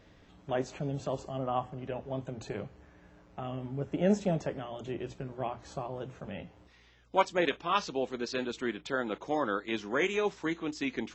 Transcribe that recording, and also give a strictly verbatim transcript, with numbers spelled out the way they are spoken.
Lights turn themselves on and off when you don't want them to. Um, with the Insteon technology, it's been rock solid for me. What's made it possible for this industry to turn the corner is radio frequency control.